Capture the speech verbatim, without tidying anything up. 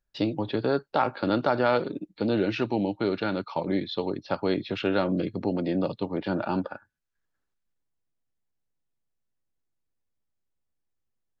行，我觉得大可能大家可能人事部门会有这样的考虑，所以才会就是让每个部门领导都会这样的安排。